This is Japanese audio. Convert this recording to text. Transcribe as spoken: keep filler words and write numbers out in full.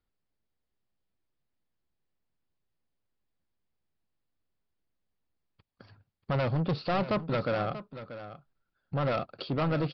まあ、だから本当スタートアップだから、まだ基盤ができ